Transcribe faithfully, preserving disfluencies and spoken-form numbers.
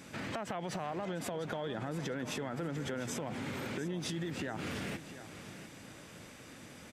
大差不差，那边稍微高一点，还是九点七万，这边是九点四万，人均 G D P 啊。